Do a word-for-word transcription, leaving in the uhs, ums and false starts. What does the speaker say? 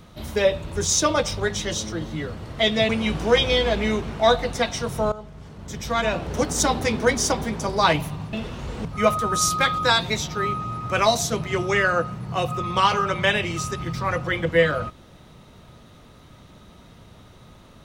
that there's so much rich history here. And then when you bring in a new architecture firm to try to put something, bring something to life, you have to respect that history, but also be aware of the modern amenities that you're trying to bring to bear.